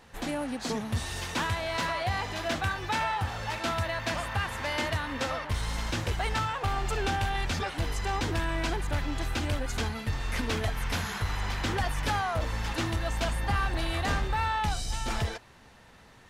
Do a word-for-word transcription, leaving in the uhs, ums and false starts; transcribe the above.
Feel you boy. Ay, ay, ay, to the bamboo. La gloria te está esperando. They know I'm on tonight. My hips don't lie, and I'm starting to feel it's right. Come on, let's go. Let's go. Tú Dios te está mirando.